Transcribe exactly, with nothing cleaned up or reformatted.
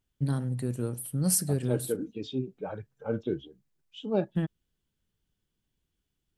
üzerinden mi görüyorsun? Nasıl Ha, tabii görüyorsun? tabii kesinlikle harita, harita üzerinde. Ama Hı